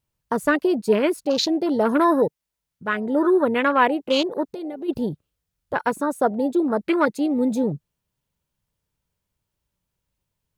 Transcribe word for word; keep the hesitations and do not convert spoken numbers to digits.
असां खे जंहिं स्टेशन ते लहिणो हो, बेंगलुरु वञण वारी ट्रेन उते न बीठी, त असां सभिनी जूं मतियूं अची मुंझियूं।